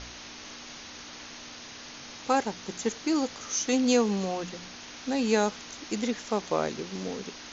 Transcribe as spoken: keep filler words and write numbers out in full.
пара потерпела крушение в море на яхте и дрейфовали в море